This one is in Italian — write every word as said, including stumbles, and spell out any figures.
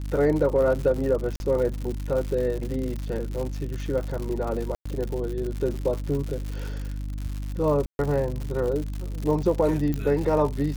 trenta quarantamila persone buttate lì, cioè non si riusciva a camminare, le macchine poverine tutte sbattute. No, tremendo, tremendo. Non so quanti Bengala ho visto.